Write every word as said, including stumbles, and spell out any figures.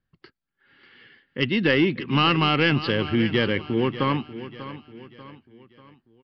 Egy ideig már-már rendszerhű gyerek voltam,